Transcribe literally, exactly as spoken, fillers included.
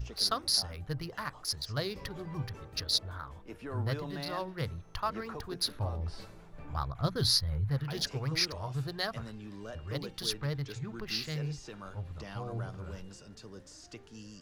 Some say that the axe is laid to the root of it just now, and that it is already tottering to its fall, while others say that it is growing stronger than ever, and ready to spread its upa shade over the whole earth. Down around the wings until it's sticky